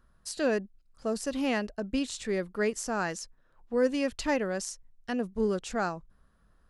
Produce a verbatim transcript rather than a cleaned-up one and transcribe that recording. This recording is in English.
stood, close at hand, a beech tree of great size, worthy of Tityrus and of Boulatruelle.